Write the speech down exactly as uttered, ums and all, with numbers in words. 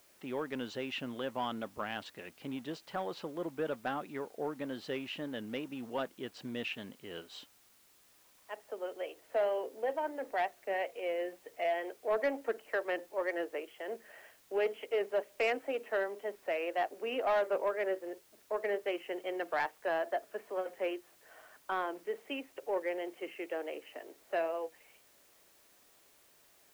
the organization Live On Nebraska. Can you just tell us a little bit about your organization and maybe what its mission is? Absolutely. So Live On Nebraska is an organ procurement organization, which is a fancy term to say that we are the organiz- organization in Nebraska that facilitates um, deceased organ and tissue donation. So